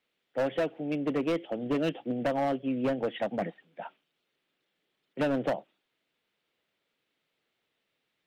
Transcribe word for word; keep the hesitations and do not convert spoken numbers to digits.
러시아 국민들에게 전쟁을 정당화하기 위한 것이라고 말했습니다. 이러면서